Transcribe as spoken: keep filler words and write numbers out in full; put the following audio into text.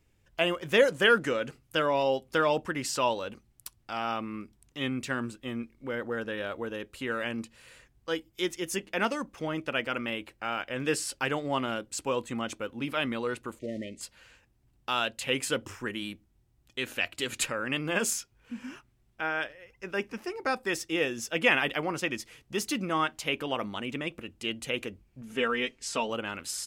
Anyway, they're they're good. They're all they're all pretty solid, um, in terms in where where they uh, where they appear. And like it's it's a, another point that I got to make. Uh, and this I don't want to spoil too much, but Levi Miller's performance uh, takes a pretty effective turn in this. Mm-hmm. Uh, like the thing about this is, again, I, I want to say this. This did not take a lot of money to make, but it did take a very solid amount of